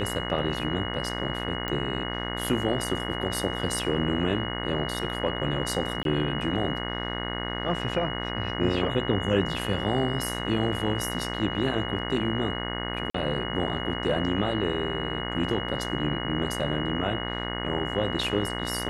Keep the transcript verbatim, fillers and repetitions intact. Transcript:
ça par les humains parce qu'en fait, euh, souvent on se trouve concentré sur nous-mêmes et on se croit qu'on est au centre de- du monde. Non, c'est ça, c'est c'est Et en sûr. fait, on voit les différences et on voit aussi ce qui est bien, un côté humain. Tu vois, euh, bon, un côté animal euh, plutôt parce que l'hu- l'humain c'est un animal et on voit des choses qui sont